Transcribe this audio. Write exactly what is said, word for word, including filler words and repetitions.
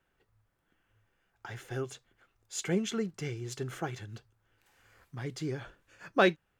I felt strangely dazed and frightened. My dear, my